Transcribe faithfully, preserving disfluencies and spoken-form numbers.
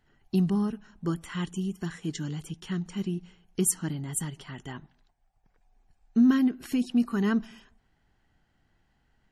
این بار با تردید و خجالت کمتری اظهار نظر کردم. من فکر می کنم